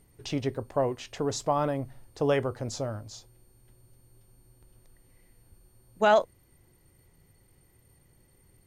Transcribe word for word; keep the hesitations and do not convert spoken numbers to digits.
strategic approach to responding to labor concerns? Well,